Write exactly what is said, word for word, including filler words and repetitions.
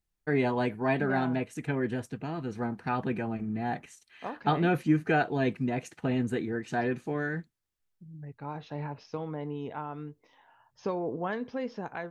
area, like right around yeah. Mexico or just above, is where I'm probably going next. Okay. I don't know if you've got like next plans that you're excited for. Oh my gosh, I have so many. Um, so one place that I